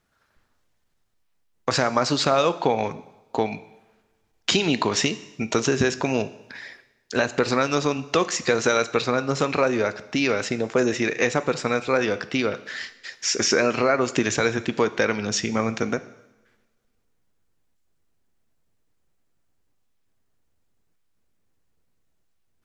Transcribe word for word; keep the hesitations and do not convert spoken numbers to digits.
O sea, más usado con, con químicos, ¿sí? Entonces es como, las personas no son tóxicas, o sea, las personas no son radioactivas, y no puedes decir, esa persona es radioactiva. Es, es raro utilizar ese tipo de términos, ¿sí? ¿Me hago entender?